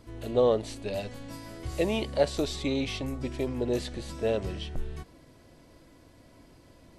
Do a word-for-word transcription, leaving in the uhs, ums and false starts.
announced that any association between meniscus damage